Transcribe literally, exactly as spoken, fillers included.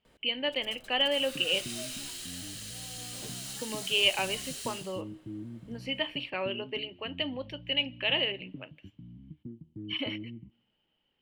tiende a tener cara de lo que es. Como que a veces cuando... No sé si te has fijado, los delincuentes muchos tienen cara de delincuentes.